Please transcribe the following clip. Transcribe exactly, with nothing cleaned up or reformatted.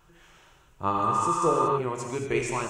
Uh, it's just a, you know, it's a good baseline